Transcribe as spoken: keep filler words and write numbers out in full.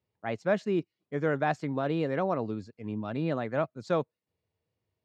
right? Especially if they're investing money and they don't want to lose any money. And like, they don't, so